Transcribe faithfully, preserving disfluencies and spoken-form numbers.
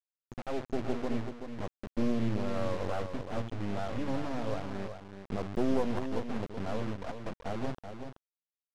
عاوز جدا مبسوطين وعايزين تعيشوا بالمعاون هنا يعني ماديا وحياتهم الاجتماعية من أكثر حاجة